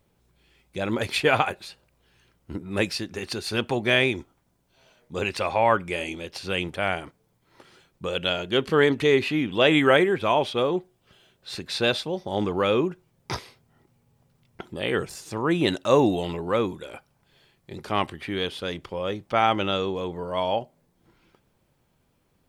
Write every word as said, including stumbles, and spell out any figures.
Got to make shots. It makes it, it's a simple game, but it's a hard game at the same time. But uh, good for M T S U. Lady Raiders also successful on the road. They are three and oh on the road uh, in Conference U S A play, five and oh overall.